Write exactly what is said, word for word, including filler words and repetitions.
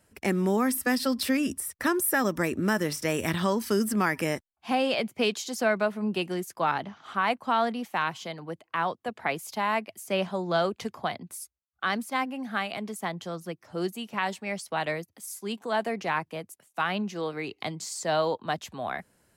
and more special treats. Come celebrate Mother's Day at Whole Foods Market. Hey, it's Paige DeSorbo from Giggly Squad. High quality fashion without the price tag. Say hello to Quince. I'm snagging high-end essentials like cozy cashmere sweaters, sleek leather jackets, fine jewelry, and so much more.